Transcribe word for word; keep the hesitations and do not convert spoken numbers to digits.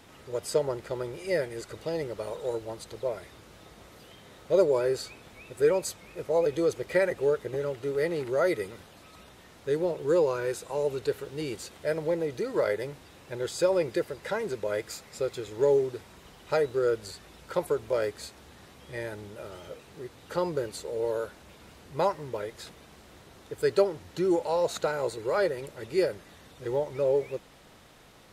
what someone coming in is complaining about or wants to buy. Otherwise, if they don't, if all they do is mechanic work and they don't do any writing, they won't realize all the different needs. And when they do writing, and they're selling different kinds of bikes, such as road, hybrids, comfort bikes, and uh, recumbents or mountain bikes, if they don't do all styles of riding, again, they won't know what